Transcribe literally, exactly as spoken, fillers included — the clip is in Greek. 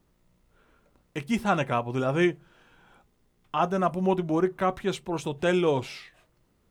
Εκεί θα είναι κάπου. Δηλαδή, άντε να πούμε ότι μπορεί κάποιες προς το τέλος